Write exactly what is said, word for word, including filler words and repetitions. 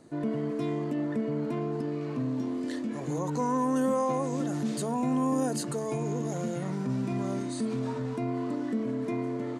I walk on the road, I don't know where to go. I